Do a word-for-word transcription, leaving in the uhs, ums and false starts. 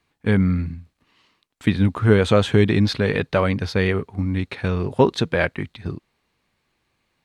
Øhm, fordi nu hører jeg så også høre i det indslag, at der var en, der sagde, at hun ikke havde råd til bæredygtighed.